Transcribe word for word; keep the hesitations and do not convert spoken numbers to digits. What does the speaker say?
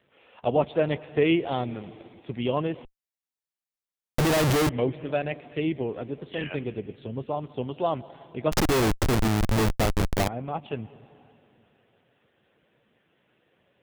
I watched N X T, and to be honest, I mean, I enjoyed most of N X T, but I did the same yeah. thing I did with SummerSlam. SummerSlam, you got to do a match, and